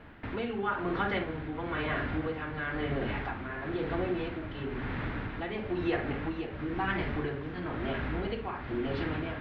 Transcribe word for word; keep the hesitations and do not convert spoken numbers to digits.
ไม่รู้อ่ะมึงเข้าใจมึงกูบ้างไหมอ่ะกูไปทำงานเหนื่อยๆกลับมาน้ำเย็นก็ไม่มีให้กูกินแล้วเนี่ยกูเหยียบเนี่ยกูเหยียบพื้นบ้านเนี่ยกูเดินพื้นถนนเนี่ยมึงไม่ได้กวาดถูเลยใช่ไหมเนี่ย